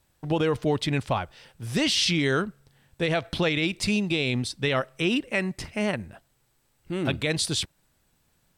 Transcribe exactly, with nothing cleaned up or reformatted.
Bowl, they were fourteen and five. This year, they have played eighteen games. They are eight and ten hmm. against the spread.